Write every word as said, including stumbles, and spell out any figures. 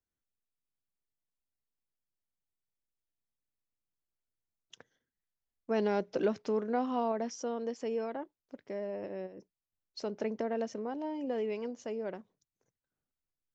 Bueno, t- los turnos ahora son de seis horas porque son treinta horas a la semana y lo dividen en seis horas.